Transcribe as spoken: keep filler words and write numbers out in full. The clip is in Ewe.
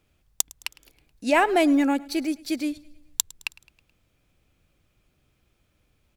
Ya me nyrɔ tsiɖitsiɖi.